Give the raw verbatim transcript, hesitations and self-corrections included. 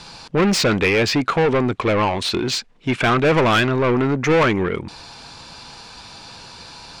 One Sunday, as he called on the Clarences, he found Eveline alone in the drawing-room.